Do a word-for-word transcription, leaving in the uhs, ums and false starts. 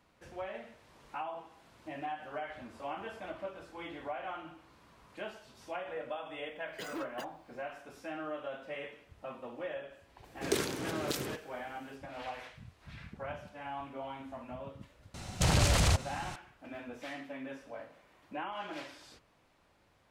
this way, out in that direction. So I'm just going to put the squeegee right on, just slightly above the apex of the rail, because that's the center of the tape of the width, and it's the center of it this way, and I'm just going to like press down going from nose to that, and then the same thing this way. Now I'm going to